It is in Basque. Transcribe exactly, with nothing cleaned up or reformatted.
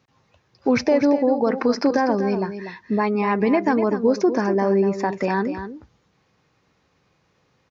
Uste dugu gorpuztuta daudela, baina benetan gorpuztuta al daude gizartean?